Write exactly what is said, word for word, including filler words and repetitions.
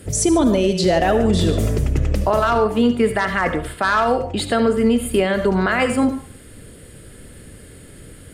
Simoneide Araújo. Olá, ouvintes da Rádio F A O, estamos iniciando mais um